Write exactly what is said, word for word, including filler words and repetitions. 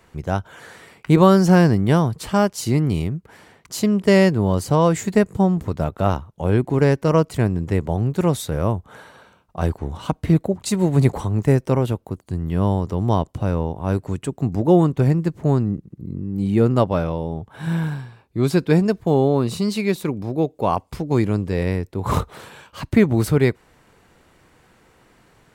입니다. 이번 사연은요, 차지은님. 침대에 누워서 휴대폰 보다가 얼굴에 떨어뜨렸는데 멍들었어요. 아이고, 하필 꼭지 부분이 광대에 떨어졌거든요. 너무 아파요. 아이고, 조금 무거운 또 핸드폰이었나봐요. 요새 또 핸드폰 신식일수록 무겁고 아프고 이런데 또 하필 모서리에